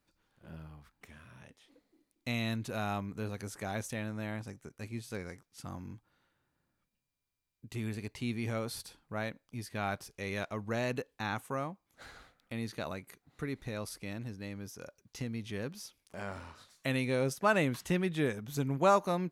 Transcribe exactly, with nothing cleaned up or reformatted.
Oh God. And um, there's like this guy standing there. It's like the, like he's just like, like some dude. He's like a T V host, right? He's got a a red afro, and he's got like pretty pale skin. His name is uh, Timmy Jibbs. Ugh. And he goes, "My name's Timmy Jibbs, and welcome